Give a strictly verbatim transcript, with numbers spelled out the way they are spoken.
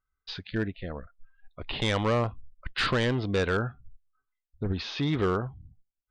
security camera. A camera, a transmitter, the receiver,